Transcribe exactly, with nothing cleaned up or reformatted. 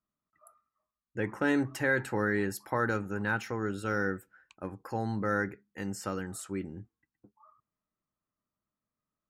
The claimed territory is part of the natural reserve of Kullaberg in southern Sweden.